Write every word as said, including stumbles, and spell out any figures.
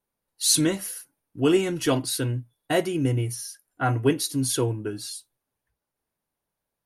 Smith, William Johnson, Eddie Minnis, and Winston Saunders.